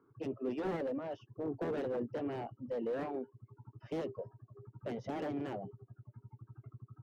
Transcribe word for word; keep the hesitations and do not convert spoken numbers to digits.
incluyó además un cover del tema de León Gieco, Pensar en nada.